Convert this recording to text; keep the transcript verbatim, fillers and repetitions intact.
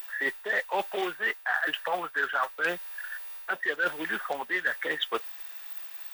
s'était opposé à Alphonse Desjardins quand il avait voulu fonder la Caisse